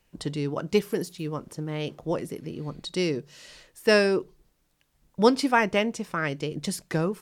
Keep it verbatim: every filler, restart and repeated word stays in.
to do? What difference do you want to make? What is it that you want to do? So once you've identified it, just go